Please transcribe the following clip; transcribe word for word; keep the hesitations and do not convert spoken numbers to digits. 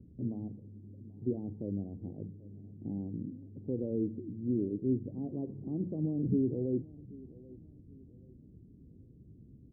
mark the iPhone that I had um, for those years. Is I, like I'm someone who would always